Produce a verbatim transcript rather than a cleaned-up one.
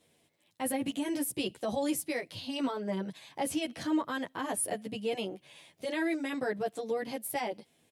As I began to speak, the Holy Spirit came on them as he had come on us at the beginning. Then I remembered what the Lord had said.